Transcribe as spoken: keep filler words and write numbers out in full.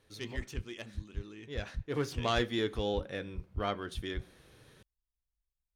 Figuratively and literally. Yeah, it was yeah. my vehicle and Robert's vehicle.